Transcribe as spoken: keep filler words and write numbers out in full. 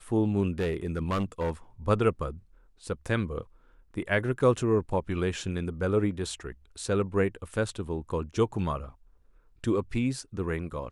full moon day in the month of Bhadrapad, September, the agricultural population in the Bellary district celebrate a festival called Jokumara to appease the rain god.